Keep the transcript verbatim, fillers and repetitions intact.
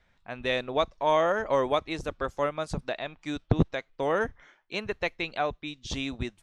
And then what are or what is the performance of the M Q two detector in detecting L P G with